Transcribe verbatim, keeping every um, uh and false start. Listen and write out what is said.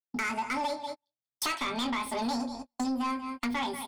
as only chapter members remain in the conference.